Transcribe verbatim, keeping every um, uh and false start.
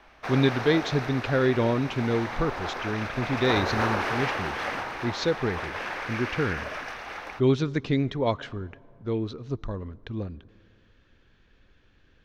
When the debates had been carried on to no purpose during twenty days among the commissioners, they separated and returned, those of the King to Oxford, those of the Parliament to London.